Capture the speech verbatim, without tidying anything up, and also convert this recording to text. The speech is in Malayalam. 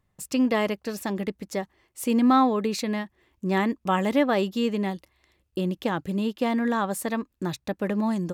കാസ്റ്റിംഗ് ഡയറക്ടർ സംഘടിപ്പിച്ച സിനിമാ ഓഡിഷന് ഞാൻ വളരെ വൈകിയതിനാൽ എനിക്ക് അഭിനയിക്കാനുള്ള അവസരം നഷ്ടപ്പെടുമോ എന്തോ.